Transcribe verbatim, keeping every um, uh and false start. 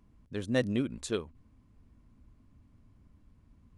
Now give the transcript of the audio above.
There's Ned Newton, too.